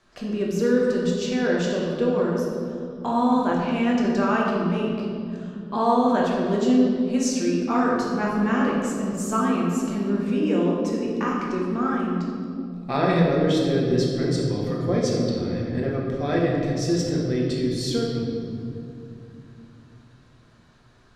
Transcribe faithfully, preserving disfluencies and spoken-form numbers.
can be observed and cherished out of doors, all that hand and eye can make, all that religion, history, art, mathematics, and science can reveal to the active mind. I have understood this principle for quite some time and have applied it consistently to certain